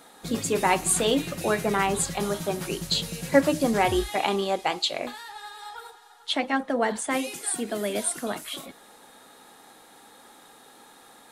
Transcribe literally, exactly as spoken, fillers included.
Keeps your bag safe, organized, and within reach. Perfect and ready for any adventure. Check out the website to see the latest collection.